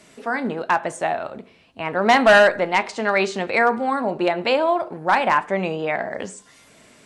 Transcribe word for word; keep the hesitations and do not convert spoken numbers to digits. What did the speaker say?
for a new episode. And remember, the next generation of Airborne will be unveiled right after New Year's.